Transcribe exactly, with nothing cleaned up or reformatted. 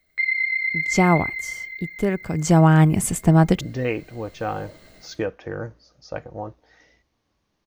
Działać i tylko działanie systematyczne. Date, which I skipped here, second one.